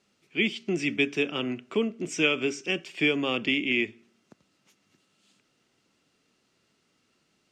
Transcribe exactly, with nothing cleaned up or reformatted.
Richten Sie bitte an kundenservice at firma punkt de.